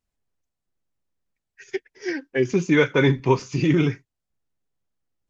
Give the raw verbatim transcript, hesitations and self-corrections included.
Eso sí va a estar imposible.